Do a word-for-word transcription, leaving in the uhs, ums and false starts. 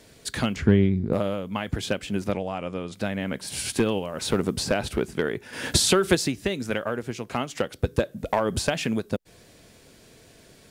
country, uh, my perception is that a lot of those dynamics still are sort of obsessed with very surfacey things that are artificial constructs, but that our obsession with them